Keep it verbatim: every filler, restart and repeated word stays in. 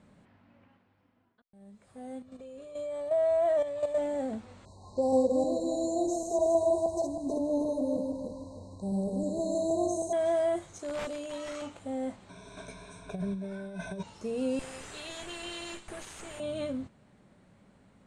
akan dia terasa cemburu, terasa curiga, karena hati ini ku simpan.